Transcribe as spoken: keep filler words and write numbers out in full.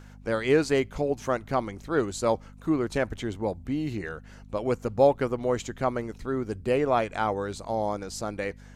There is a cold front coming through, so cooler temperatures will be here. But with the bulk of the moisture coming through the daylight hours on Sunday,